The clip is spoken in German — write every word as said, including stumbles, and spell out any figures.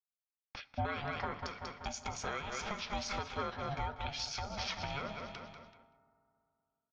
Mein Gott, ist das Eis von Schloss Verflucht wirklich so schwer?